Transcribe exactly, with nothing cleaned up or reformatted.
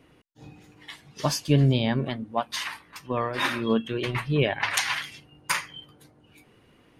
What's your name and what were you doing here?